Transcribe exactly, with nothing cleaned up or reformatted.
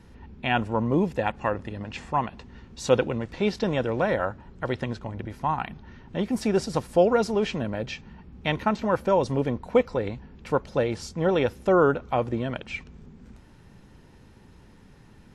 and remove that part of the image from it, so that when we paste in the other layer, everything's going to be fine. Now you can see this is a full resolution image, and Content Aware Fill is moving quickly to replace nearly a third of the image.